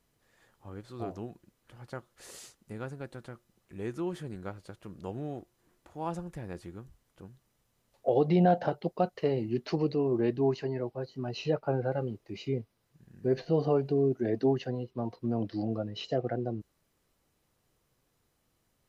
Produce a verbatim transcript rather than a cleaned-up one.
아, 웹소설 어, 너무 살짝 내가 생각 살짝 레드오션인가 살짝 좀 너무 포화 상태 아니야 지금? 좀? 어디나 다 똑같아. 유튜브도 레드오션이라고 하지만 시작하는 사람이 있듯이 웹소설도 레드오션이지만 분명 누군가는 시작을 한단 말이야.